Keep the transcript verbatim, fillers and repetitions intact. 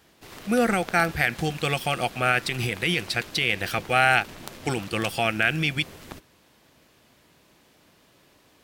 เมื่อเรากางแผนภูมิตัวละครออกมาจึงเห็นได้อย่างชัดเจนนะครับว่ากลุ่มตัวละครนั้นมีวิ